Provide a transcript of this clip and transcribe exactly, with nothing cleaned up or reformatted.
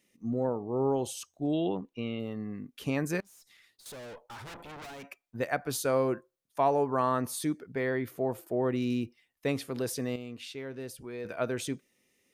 more rural school in Kansas. So I hope you like the episode. Follow Ron, Soup Berry four forty. Thanks for listening. Share this with other soup